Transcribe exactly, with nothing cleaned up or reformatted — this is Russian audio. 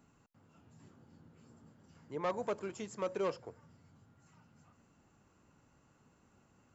не могу подключить смотрешку